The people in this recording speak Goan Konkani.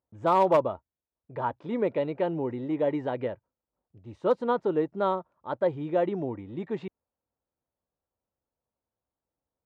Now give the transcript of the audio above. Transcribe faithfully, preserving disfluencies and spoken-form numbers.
जावं बाबा, घातली मॅकॅनिकान मोडिल्ली गाडी जाग्यार. दिसच ना चलयतना आतां ही गाडी मोडिल्ली कशी.